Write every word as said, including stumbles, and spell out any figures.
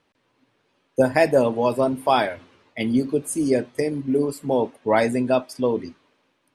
The heather was on fire, and you could see a thin blue smoke rising up slowly.